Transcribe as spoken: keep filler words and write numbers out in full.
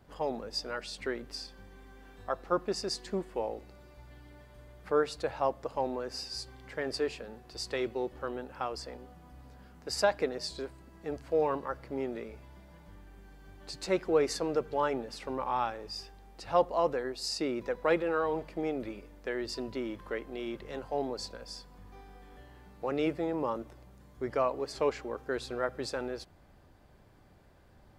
homeless in our streets. Our purpose is twofold. First, to help the homeless transition to stable, permanent housing. The second is to inform our community, to take away some of the blindness from our eyes, to help others see that right in our own community there is indeed great need and homelessness. One evening a month, we go out with social workers and representatives